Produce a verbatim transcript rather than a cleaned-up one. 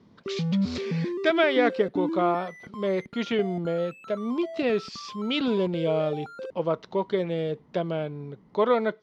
Tämän jälkeen, kuinka me kysymme, että miten milleniaalit ovat kokeneet tämän koronakriisin,